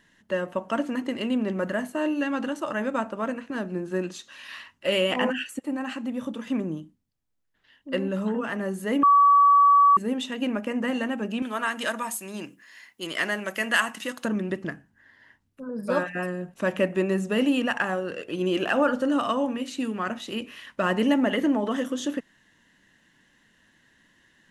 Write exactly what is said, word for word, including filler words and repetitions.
فكرت انها تنقلني من المدرسه لمدرسه قريبه باعتبار ان احنا ما بننزلش. آه، انا اه. حسيت ان انا حد بياخد روحي مني. اللي هو انا ازاي ازاي مش هاجي المكان ده اللي انا باجيه من وانا عندي اربع سنين. يعني انا المكان ده قعدت فيه اكتر من بيتنا. ف... بالظبط. فكانت بالنسبه لي لا. يعني الاول قلت لها اه ماشي وما اعرفش ايه. بعدين لما لقيت الموضوع هيخش في